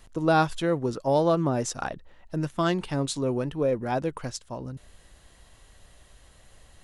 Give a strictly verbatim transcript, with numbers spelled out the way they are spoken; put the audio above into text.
The laughter was all on my side, and the fine counsellor went away rather crestfallen.